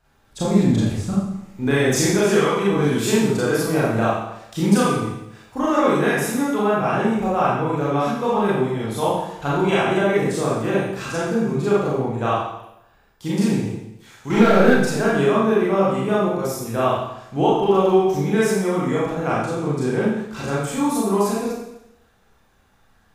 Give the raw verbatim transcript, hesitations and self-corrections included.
정리 문자겠어? 네, 지금까지 여러분이 보내주신 문자를 소개합니다. 김정희님, 코로나로 인해 삼 년 동안 많은 인파가 안 모이다가 한꺼번에 모이면서 당국이 안일하게 대처한 게 가장 큰 문제였다고 봅니다. 김진희님, 우리나라는 재난 예방 대비가 미비한 것 같습니다. 무엇보다도 국민의 생명을 위협하는 안전 문제는 가장 최우선으로 생각